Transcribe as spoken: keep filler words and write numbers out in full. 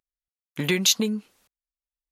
Lynchning.